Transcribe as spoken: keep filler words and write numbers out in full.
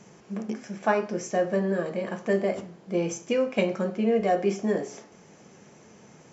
five to seven lah then after that they still can continue their business